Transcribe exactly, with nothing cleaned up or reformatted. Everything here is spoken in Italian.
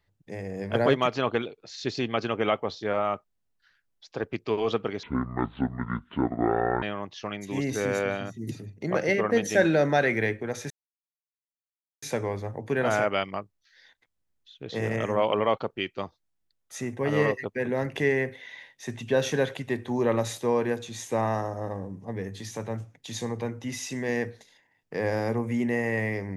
È E poi veramente. immagino che, l- sì, sì, immagino che l'acqua sia strepitosa perché sei in mezzo al Mediterraneo, non ci sono Sì, sì, sì, sì, industrie sì, sì. Imma- E particolarmente... pensa in- al mare greco, la stessa cosa, oppure la Eh, Sardegna. beh, ma... Sì, sì, allora, allora ho capito. Sì, poi Allora è ho bello capito. anche se ti piace l'architettura, la storia, ci sta, vabbè, ci sta tan- ci sono tantissime eh, rovine